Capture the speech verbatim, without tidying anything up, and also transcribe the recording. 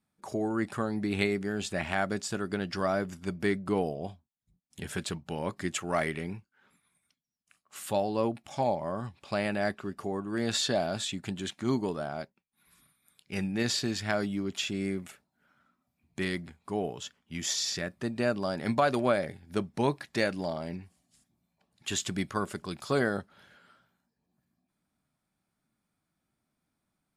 core recurring behaviors, the habits that are going to drive the big goal. If it's a book, it's writing. Follow P A R, plan, act, record, reassess. You can just Google that. And this is how you achieve big goals. You set the deadline. And by the way, the book deadline, just to be perfectly clear,